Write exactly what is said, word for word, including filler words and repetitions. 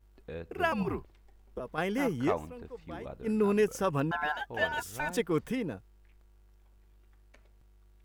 राम्रो तपाईले यस रङको बाइक किन्नुहुनेछ भन्ने सोचेको थिइनँ।